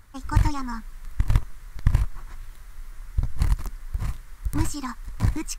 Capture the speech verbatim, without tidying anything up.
いいことやもん。むしろうち